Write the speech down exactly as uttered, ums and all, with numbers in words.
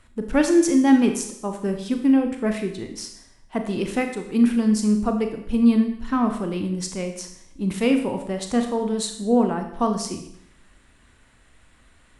The presence in their midst of the Huguenot refugees had the effect of influencing public opinion powerfully in the States in favor of their stadholders' warlike policy.